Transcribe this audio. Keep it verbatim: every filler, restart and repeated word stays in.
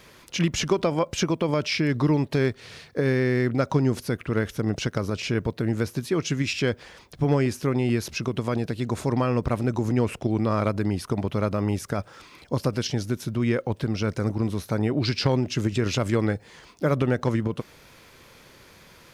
Czyli przygotowa- przygotować grunty na koniówce, które chcemy przekazać pod tę inwestycję. Oczywiście po mojej stronie jest przygotowanie takiego formalno-prawnego wniosku na Radę Miejską, bo to Rada Miejska ostatecznie zdecyduje o tym, że ten grunt zostanie użyczony czy wydzierżawiony Radomiakowi, bo to